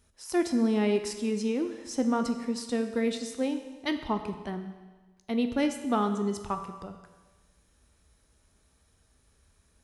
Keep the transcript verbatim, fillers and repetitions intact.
"Certainly I excuse you," said Monte Cristo graciously, "and pocket them." And he placed the bonds in his pocketbook.